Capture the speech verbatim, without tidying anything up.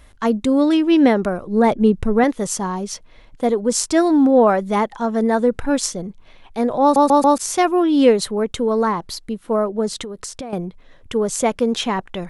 I duly remember, let me parenthesize, that it was still more that of another person, and all, all, all several years were to elapse before it was to extend to a second chapter.